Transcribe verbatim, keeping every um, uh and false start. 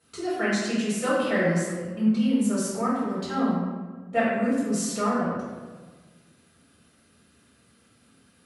To the French teacher so carelessly, indeed in so scornful a tone, that Ruth was startled.